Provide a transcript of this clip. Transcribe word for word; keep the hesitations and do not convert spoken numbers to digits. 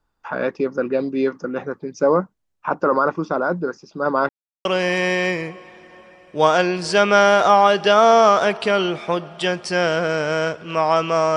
حياتي يفضل جنبي، يفضل ان احنا اتنين سوا، حتى لو معانا فلوس على قد، بس اسمها معاك. وألزم أعداءك الحجة مع ما